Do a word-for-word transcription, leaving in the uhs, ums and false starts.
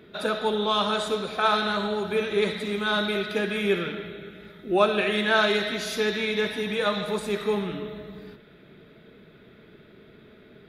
اتقوا الله سبحانه بالاهتمام الكبير والعناية الشديدة بأنفسكم